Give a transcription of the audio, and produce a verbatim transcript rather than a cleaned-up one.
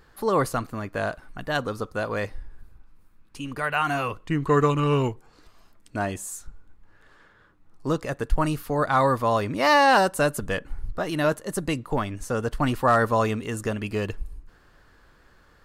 Buffalo or something like that. My dad lives up that way. Team Cardano. Team Cardano. Nice. Look at the twenty-four hour volume. Yeah, that's that's a bit. But, you know, it's it's a big coin, so the twenty-four hour volume is going to be good.